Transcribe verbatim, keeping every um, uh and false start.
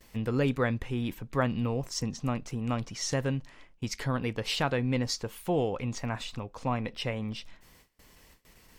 been the Labour M P for Brent North since nineteen ninety-seven. He's currently the Shadow Minister for International Climate Change.